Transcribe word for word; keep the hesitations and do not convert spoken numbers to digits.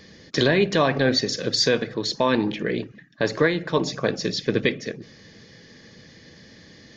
Delayed diagnosis of cervical spine injury has grave consequences for the victim.